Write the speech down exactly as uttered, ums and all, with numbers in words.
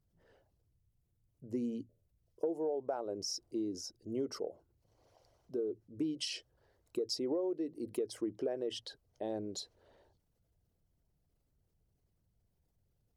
the overall balance is neutral. The beach gets eroded, it gets replenished, and